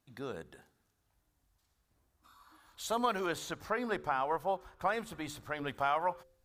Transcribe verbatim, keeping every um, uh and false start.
good. Someone who is supremely powerful, claims to be supremely powerful,